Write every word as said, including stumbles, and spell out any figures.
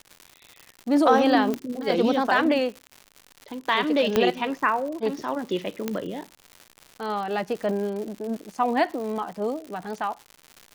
Ví dụ Ơi, như là bây giờ chị mua tháng tám đi. Tháng tám đi thì lên... tháng sáu, tháng sáu là chị phải chuẩn bị á. Ờ, là chị cần xong hết mọi thứ vào tháng sáu.